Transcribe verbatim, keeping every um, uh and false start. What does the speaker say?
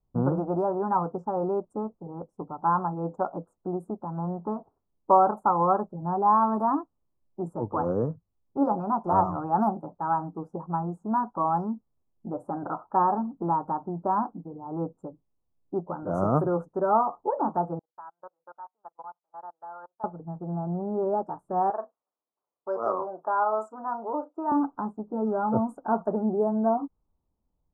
porque quería abrir una botella de leche que su papá me había dicho explícitamente, por favor, que no la abra, y se fue. Ok. Y la nena, claro, Ah, obviamente, estaba entusiasmadísima con desenroscar la tapita de la leche. Y cuando se ya. frustró, un ataque de llanto, que yo casi la pongo a llorar al lado de ella porque no tenía ni idea qué hacer. Fue todo Wow. un caos, una angustia, así que ahí vamos aprendiendo.